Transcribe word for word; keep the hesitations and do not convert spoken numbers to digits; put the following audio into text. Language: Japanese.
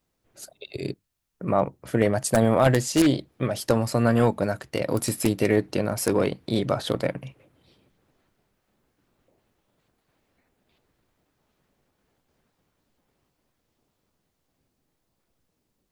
そういう、まあ、古い街並みもあるし、まあ人もそんなに多くなくて落ち着いてるっていうのはすごいいい場所だよね。